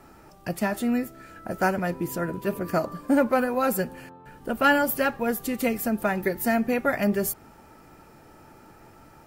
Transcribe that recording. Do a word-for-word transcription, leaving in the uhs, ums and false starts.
attaching these, I thought it might be sort of difficult, but it wasn't. The final step was to take some fine grit sandpaper and just